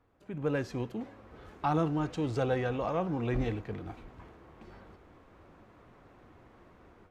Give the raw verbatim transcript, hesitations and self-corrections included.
ስፒድ በላይ ሲወጡ አላርማቸው እዛ ላይ ያለው አላርም ለኛ ይልክልናል